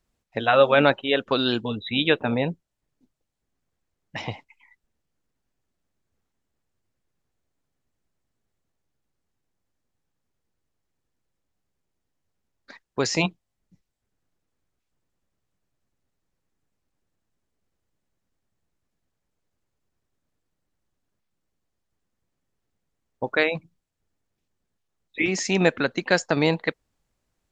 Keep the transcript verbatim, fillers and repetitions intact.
El lado bueno aquí, el, pol- el bolsillo también. Pues sí, ok. Sí, sí, me platicas también que